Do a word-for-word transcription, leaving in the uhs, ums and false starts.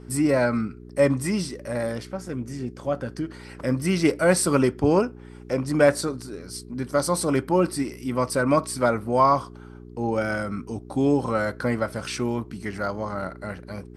dit, euh, elle me dit, euh, je pense qu'elle me dit j'ai trois tatous. Elle me dit j'ai un sur l'épaule. Elle me dit, mais sur, de toute façon, sur l'épaule, tu, éventuellement, tu vas le voir au, euh, au cours euh, quand il va faire chaud, puis que je vais avoir un, un, un,